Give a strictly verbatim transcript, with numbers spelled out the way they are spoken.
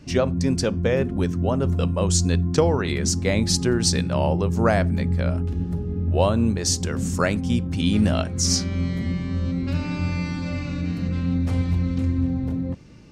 jumped into bed with one of the most notorious gangsters in all of Ravnica, one Mister Frankie Peanuts.